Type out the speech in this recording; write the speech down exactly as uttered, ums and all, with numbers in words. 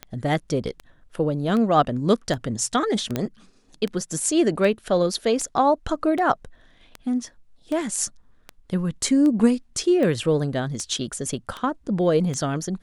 And that did it, for when young Robin looked up in astonishment, it was to see the great fellow's face all puckered up. And, yes, there were two great tears rolling down his cheeks as he caught the boy in his arms and